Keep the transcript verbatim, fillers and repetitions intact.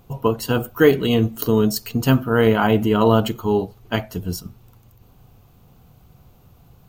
Both books have greatly influenced contemporary ideological activism.